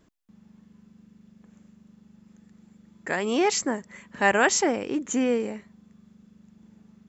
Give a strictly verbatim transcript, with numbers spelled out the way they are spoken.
конечно хорошая идея